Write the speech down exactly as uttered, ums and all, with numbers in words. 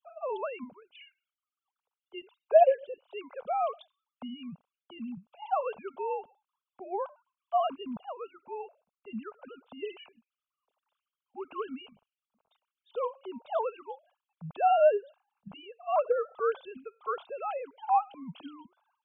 our language. It's better to think about being intelligible or unintelligible in your pronunciation. What do I mean? So intelligible, does the other person, the person I am talking to,